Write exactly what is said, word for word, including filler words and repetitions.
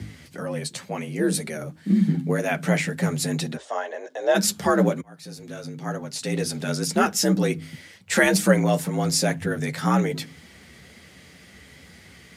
as early as twenty years ago, mm-hmm. where that pressure comes in to define. And, and that's part of what Marxism does and part of what statism does. It's not simply transferring wealth from one sector of the economy to